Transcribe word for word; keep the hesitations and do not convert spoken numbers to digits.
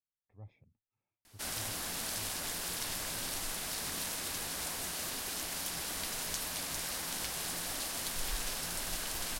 Russian.